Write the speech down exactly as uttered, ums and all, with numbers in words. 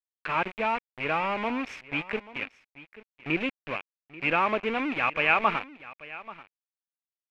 कार्यात् विरामं स्वीकृत्य मिलित्वा विरामदिनं यापयामः